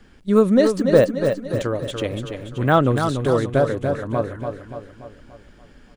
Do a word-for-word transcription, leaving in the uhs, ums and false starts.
You have missed a bit, interrupts Jane, who now knows the story better than her mother.